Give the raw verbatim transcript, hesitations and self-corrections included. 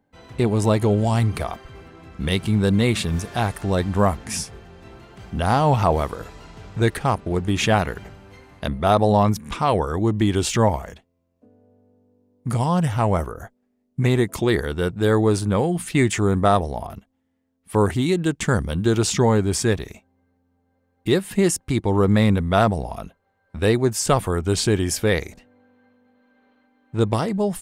It was like a wine cup, making the nations act like drunks. Now, however, the cup would be shattered, and Babylon's power would be destroyed. God, however, made it clear that there was no future in Babylon, for he had determined to destroy the city. If his people remained in Babylon, they would suffer the city's fate. The Bible